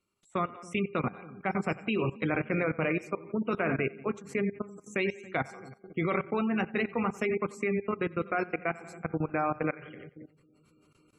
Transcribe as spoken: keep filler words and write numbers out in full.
son síntomas, casos activos en la región de Valparaíso, un total de ochocientos seis casos, que corresponden al tres coma seis por ciento del total de casos acumulados de la región.